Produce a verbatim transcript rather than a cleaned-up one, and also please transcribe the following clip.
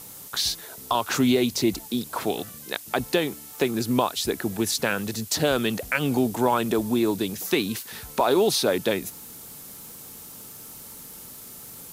are created equal. Now, I don't think there's much that could withstand a determined angle grinder wielding thief, but I also don't